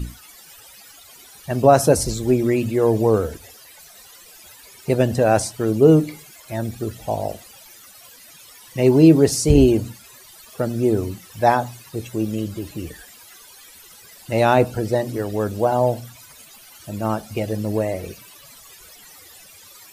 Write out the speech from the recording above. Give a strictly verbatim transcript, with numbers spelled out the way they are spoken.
And bless us as we read your word, given to us through Luke and through Paul. May we receive from you that which we need to hear. May I present your word well and not get in the way.